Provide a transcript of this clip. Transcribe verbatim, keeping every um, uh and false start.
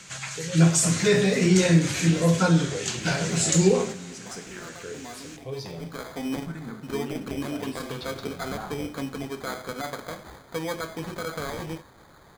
نقص ثلاثة أيام في العطل بتاع الأسبوع.